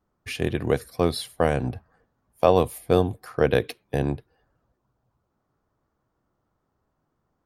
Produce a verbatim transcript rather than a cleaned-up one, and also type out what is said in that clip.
Associated with close friend, fellow film critic and